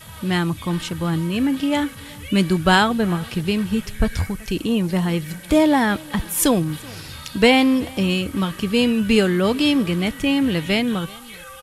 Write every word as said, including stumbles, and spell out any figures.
מהמקום שבו אני מגיעה, מדובר במרכיבים התפתחותיים, וההבדל העצום בין אה, מרכיבים ביולוגיים, גנטיים, לבין מרכיבים